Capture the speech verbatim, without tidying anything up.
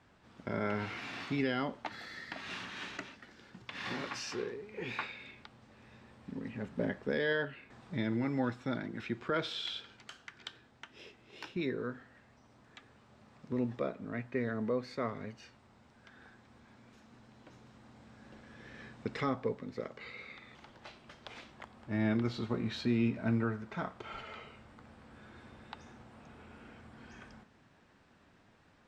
uh, heat out. Let's see. We have back there. And one more thing. If you press here, a little button right there on both sides, the top opens up. And this is what you see under the top.